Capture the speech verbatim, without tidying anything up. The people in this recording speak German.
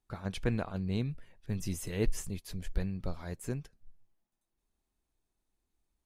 Organspende annehmen, wenn sie selbst nicht zum Spenden bereit sind?